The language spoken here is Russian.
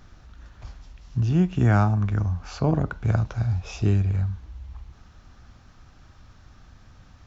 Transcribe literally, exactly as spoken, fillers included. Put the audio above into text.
дикий ангел сорок пятая серия